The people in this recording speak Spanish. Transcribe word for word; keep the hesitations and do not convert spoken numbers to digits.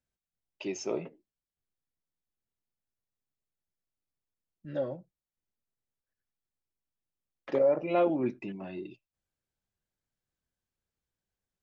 ¿Qué soy? No. Te voy a dar la última y